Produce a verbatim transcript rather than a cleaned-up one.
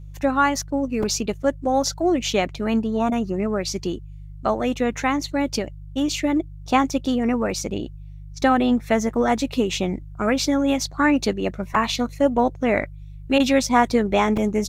After high school, he received a football scholarship to Indiana University, but later transferred to Eastern Kentucky University, studying physical education. Originally aspiring to be a professional football player, Majors had to abandon this